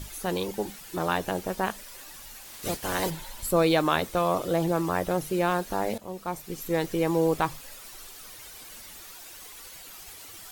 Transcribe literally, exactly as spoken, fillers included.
niin kun mä laitan tätä jotain soijamaitoa lehmänmaidon sijaan tai on kasvissyöntiä ja muuta.